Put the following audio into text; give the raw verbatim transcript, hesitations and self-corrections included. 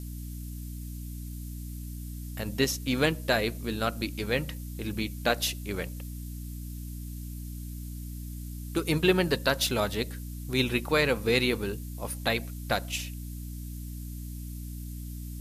And this event type will not be event, it will be touch event. To implement the touch logic, we'll require a variable of type touch.